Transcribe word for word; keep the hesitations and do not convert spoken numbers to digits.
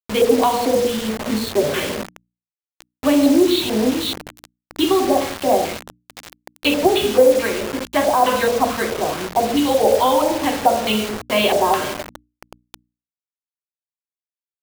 they can also be constricting. When you change, people get scared. It takes bravery to step out of your comfort zone, and people will always have something to say about it.